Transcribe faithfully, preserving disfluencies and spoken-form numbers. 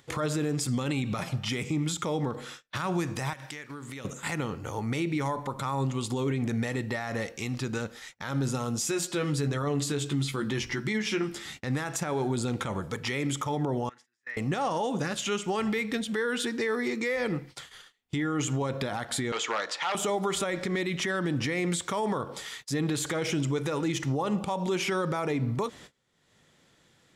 President's Money by James Comer. How would that get revealed? I don't know. Maybe HarperCollins was loading the metadata into the Amazon systems and their own systems for distribution, and that's how it was uncovered. But James Comer wants to say, no, that's just one big conspiracy theory again. Here's what uh, Axios writes. House Oversight Committee Chairman James Comer is in discussions with at least one publisher about a book